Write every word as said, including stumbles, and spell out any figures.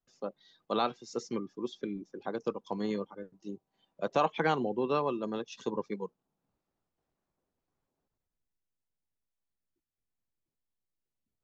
ولا عارف استثمر الفلوس في ال- في الحاجات الرقميه والحاجات دي. تعرف حاجه عن الموضوع ده ولا مالكش خبره فيه برضه؟